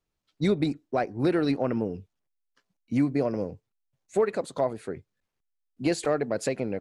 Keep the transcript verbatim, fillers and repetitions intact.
you would be like literally on the moon. You would be on the moon. forty cups of coffee free. Get started by taking the